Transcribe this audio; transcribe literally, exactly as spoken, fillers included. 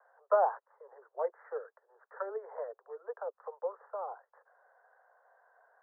back in his white shirt and his curly head were lit up from both sides.